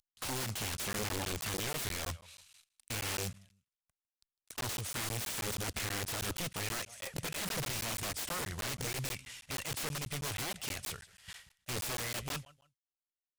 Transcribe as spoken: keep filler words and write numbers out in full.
colon cancer a long time years ago. And also friends with my parents, other people, right? But everybody has that story, right? They, they, and, and so many people have had cancer. And so they at one